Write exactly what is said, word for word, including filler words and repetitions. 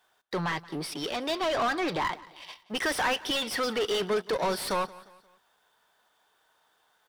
to Math U C. And then I honor that because our kids will be able to also